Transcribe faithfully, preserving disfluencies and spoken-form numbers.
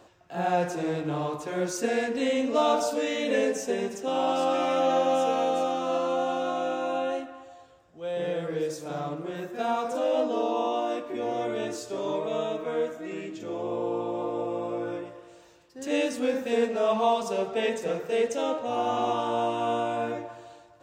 At an altar sending love, sweet incense high, where is found without alloy purest store of earthly joy. 'Tis within the halls of Beta Theta Pi